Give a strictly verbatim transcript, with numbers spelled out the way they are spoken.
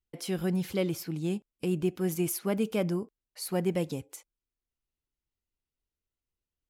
Tu reniflait les souliers et y déposait soit des cadeaux, soit des baguettes.